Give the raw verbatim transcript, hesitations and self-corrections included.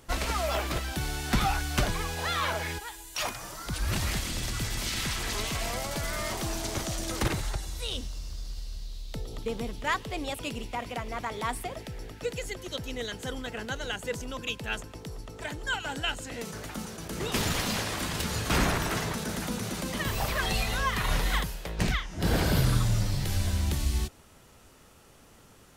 Sí. ¿De verdad tenías que gritar granada láser? ¿Qué, qué sentido tiene lanzar una granada láser si no gritas ¡granada láser!